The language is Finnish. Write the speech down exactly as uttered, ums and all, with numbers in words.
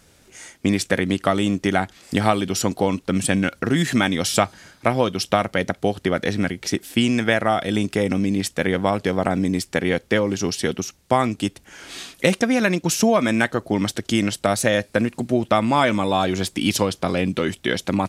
Ministeri Mika Lintilä ja hallitus on koonnut tämmöisen ryhmän, jossa rahoitustarpeita pohtivat esimerkiksi Finnvera, elinkeinoministeriö, valtiovarainministeriö, teollisuussijoituspankit. Ehkä vielä niin kuin Suomen näkökulmasta kiinnostaa se, että nyt kun puhutaan maailmanlaajuisesti isoista lentoyhtiöistä,